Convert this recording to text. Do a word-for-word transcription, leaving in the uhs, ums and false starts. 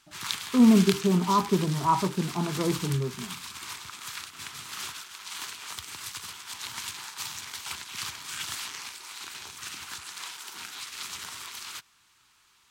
Freeman became active in the African emigration movement.